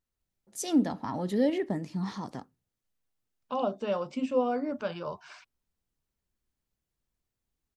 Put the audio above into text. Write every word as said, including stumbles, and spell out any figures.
近的话，我觉得日本挺好的。哦，对，我听说日本有